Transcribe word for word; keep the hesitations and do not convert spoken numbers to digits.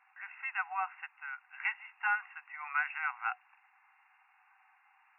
Le fait d'avoir cette résistance du haut majeur va